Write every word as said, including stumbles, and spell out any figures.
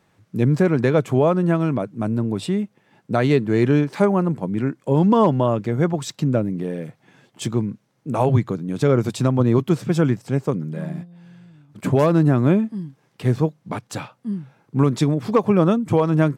냄새를 내가 좋아하는 향을 마, 맡는 것이 나의 뇌를 사용하는 범위를 어마어마하게 회복시킨다는 게 지금 나오고 있거든요. 제가 그래서 지난번에 이것도 스페셜리스트를 했었는데 음. 좋아하는 향을 음. 계속 맡자. 음. 물론 지금 후각 훈련은 좋아하는 향